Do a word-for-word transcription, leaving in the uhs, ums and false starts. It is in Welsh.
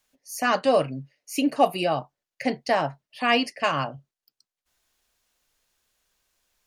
Sadwrn, sy'n cofio, cyntaf, rhaid cael.